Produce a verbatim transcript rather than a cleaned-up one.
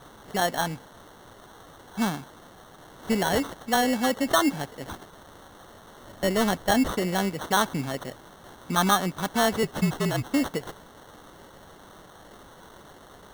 Kleid an. Ha. Vielleicht, weil heute Sonntag ist. Elle hat ganz schön lang geschlafen heute. Mama und Papa sitzen schon am Frühstück.